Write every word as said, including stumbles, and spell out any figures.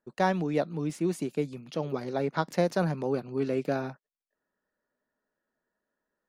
條街每日每小時嘅嚴重違例泊車真係冇人會理㗎。